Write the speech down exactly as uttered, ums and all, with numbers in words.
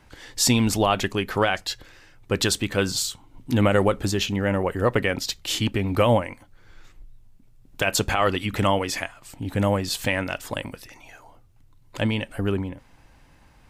seems logically correct, but just because no matter what position you're in or what you're up against, keeping going, that's a power that you can always have. You can always fan that flame within you. I mean it. I really mean it.